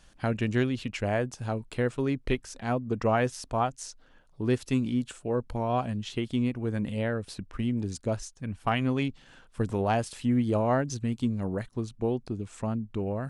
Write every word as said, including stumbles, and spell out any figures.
how gingerly she treads, how carefully picks out the driest spots, lifting each forepaw and shaking it with an air of supreme disgust, and finally, for the last few yards, making a reckless bolt to the front door.